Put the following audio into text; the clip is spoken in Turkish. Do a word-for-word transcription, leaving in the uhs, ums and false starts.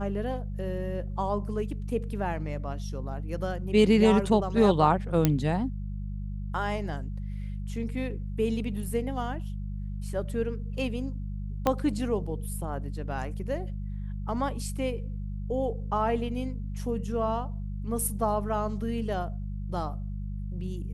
olaylara e, algılayıp tepki vermeye başlıyorlar. Ya da ne bileyim, verileri topluyorlar önce. Aynen. Çünkü belli bir düzeni var. İşte atıyorum evin bakıcı robotu sadece belki de. Ama işte o ailenin çocuğa nasıl davrandığıyla da bir